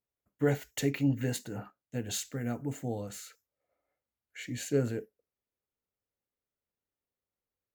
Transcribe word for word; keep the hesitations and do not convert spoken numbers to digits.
breathtaking vista that is spread out before us. She says it